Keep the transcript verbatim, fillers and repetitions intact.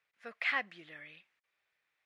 Vocabulary.